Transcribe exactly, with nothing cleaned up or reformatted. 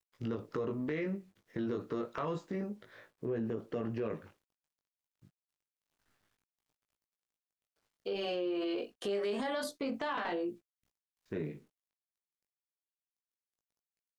¿El doctor Ben, el doctor Austin o el doctor Jordan? Eh, que deja el hospital. Sí.